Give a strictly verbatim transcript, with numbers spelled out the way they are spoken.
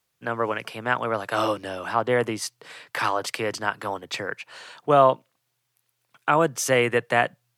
number when it came out. We were like, oh no, how dare these college kids not going to church? Well, I would say that that